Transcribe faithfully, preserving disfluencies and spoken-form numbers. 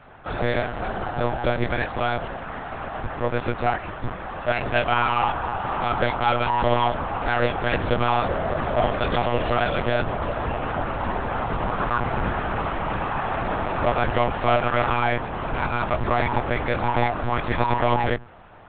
Okay, still thirty minutes left for this attack. Transit out, nothing out of the car, Harriet makes him out, off the double trail again. But they've gone further behind, and I'm afraid the fingers are pointing on the goal.